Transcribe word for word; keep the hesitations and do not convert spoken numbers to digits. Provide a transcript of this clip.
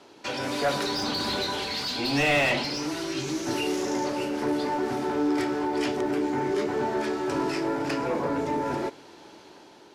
있네.